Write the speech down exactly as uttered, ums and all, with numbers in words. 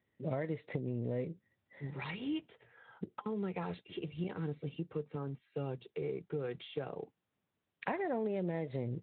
artist to me, like. Right? Oh my gosh, he, he honestly, he puts on such a good show. I can only imagine